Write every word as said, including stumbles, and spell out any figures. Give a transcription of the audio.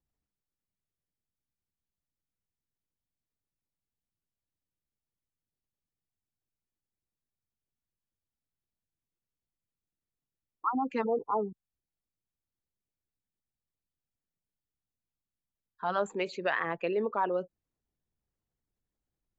وانا كمان قوي. خلاص ماشي بقى، هكلمك على الواتس.